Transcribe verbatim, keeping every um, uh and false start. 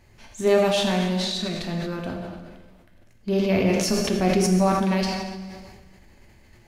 sehr wahrscheinlich scheitern würde. Lelia zuckte bei diesen Worten leicht.